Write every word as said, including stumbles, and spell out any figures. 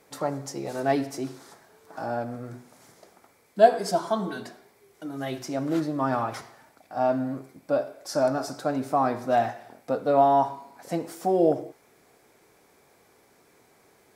twenty and an eighty. Um, no, it's a hundred and an eighty. I'm losing my eye. Um, but uh, and that's a twenty-five there. But there are, I think, four